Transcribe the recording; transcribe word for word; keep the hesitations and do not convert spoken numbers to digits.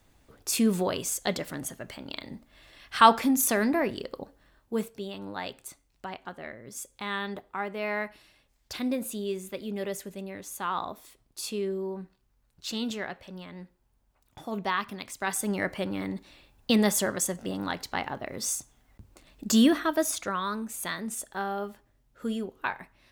to voice a difference of opinion? How concerned are you with being liked by others? And are there tendencies that you notice within yourself to change your opinion, hold back in expressing your opinion in the service of being liked by others? Do you have a strong sense of who you are?